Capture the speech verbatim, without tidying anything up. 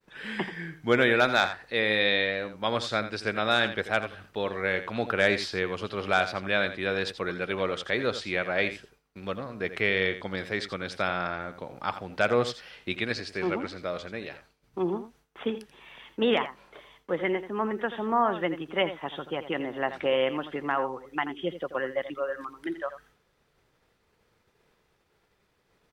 Bueno, Yolanda, eh, vamos antes de nada a empezar por eh, cómo creáis eh, vosotros la Asamblea de Entidades por el Derribo de los Caídos y a raíz, bueno, de que comencéis con esta, con, a juntaros y quiénes estéis uh-huh. representados en ella. Uh-huh. Sí, mira, pues en este momento somos veintitrés asociaciones las que hemos firmado el manifiesto por el derribo del monumento.